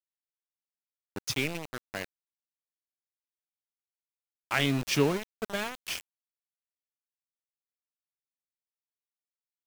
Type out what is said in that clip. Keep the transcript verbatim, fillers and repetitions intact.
retaining her title. I enjoyed the match.